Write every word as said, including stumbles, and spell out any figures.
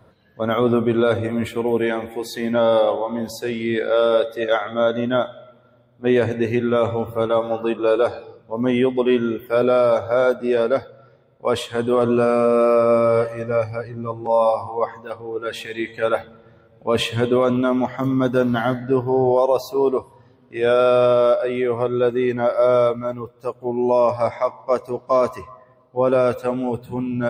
ونعوذ بالله من شرور أنفسنا ومن سيئات أعمالنا من يهده الله فلا مضل له ومن يضلل فلا هادي له وأشهد أن لا إله إلا الله وحده لا شريك له وأشهد أن محمدًا عبده ورسوله يا أيها الذين آمنوا اتقوا الله حق تقاته ولا تموتن